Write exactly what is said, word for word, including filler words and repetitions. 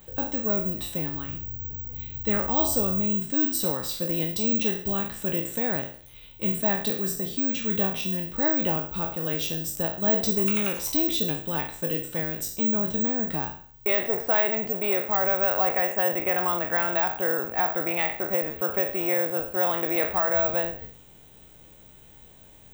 of the rodent family. They are also a main food source for the endangered black-footed ferret. In fact, it was the huge reduction in prairie dog populations that led to the near extinction of black-footed ferrets in North America. It's exciting to be a part of it. Like I said, to get them on the ground after, after being extirpated for fifty years is thrilling to be a part of. And